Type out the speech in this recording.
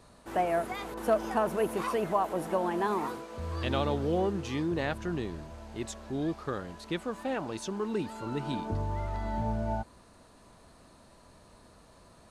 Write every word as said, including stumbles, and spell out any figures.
there, so because we could see what was going on. And on a warm June afternoon, its cool currents give her family some relief from the heat.